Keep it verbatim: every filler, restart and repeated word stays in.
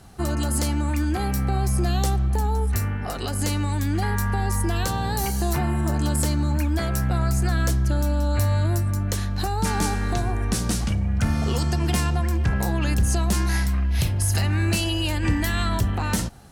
Odlazimo u nepoznato, odlazimo u nepoznato, odlazimo u nepoznato. Oh, oh. Lutam gradom, ulicom, sve mi je naopako.